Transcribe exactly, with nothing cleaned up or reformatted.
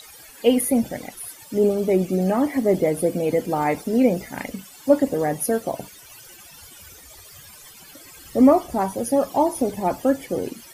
Asynchronous, meaning they do not have a designated live meeting time. Look at the red circle. Remote classes are also taught virtually,